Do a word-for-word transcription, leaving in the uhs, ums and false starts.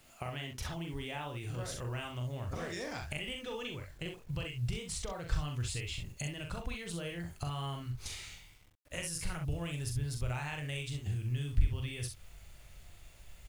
our man Tony reality host right. Around the Horn. Oh, yeah. And it didn't go anywhere. It, but it did start a conversation. And then a couple years later, um, this is kind of boring in this business, but I had an agent who knew people at E S